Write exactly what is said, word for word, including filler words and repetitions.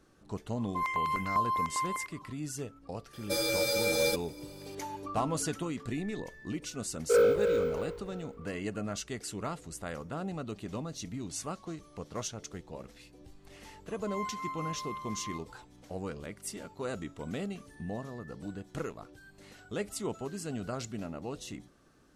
Kotonu pod naletom svetske krize otkrili toplu vodu. Tamo se to i primilo. Lično sam se uverio na letovanju da je jedan naš keks u rafu stajao danima dok je domaći bio u svakoj potrošačkoj korpi. Treba naučiti po nešto od komšiluka. Ovo je lekcija koja bi po meni morala da bude prva. Lekciju o podizanju dažbina na voće i